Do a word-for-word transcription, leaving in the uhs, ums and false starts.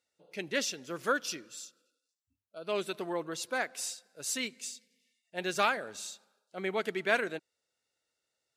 conditions or virtues, uh, those that the world respects, uh, seeks, and desires. I mean, what could be better than